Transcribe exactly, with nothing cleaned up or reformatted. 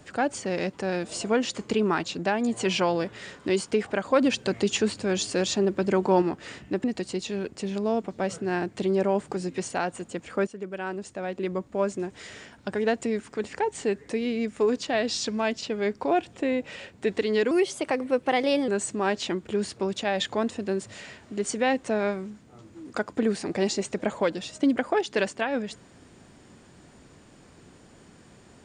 Это всего лишь три матча, да, они тяжелые, но если ты их проходишь, то ты чувствуешь совершенно по-другому. Например, то тебе тяжело попасть на тренировку, записаться, тебе приходится либо рано вставать, либо поздно. А когда ты в квалификации, ты получаешь матчевые корты, ты тренируешься как бы параллельно с матчем, плюс получаешь confidence. Для тебя это как плюсом, конечно, если ты проходишь. Если ты не проходишь, ты расстраиваешься.